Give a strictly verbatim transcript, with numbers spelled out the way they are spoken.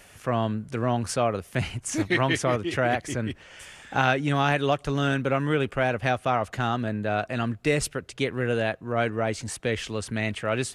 from the wrong side of the fence, the wrong side of the tracks. And, uh, you know, I had a lot to learn, but I'm really proud of how far I've come, and uh, and I'm desperate to get rid of that road racing specialist mantra. I just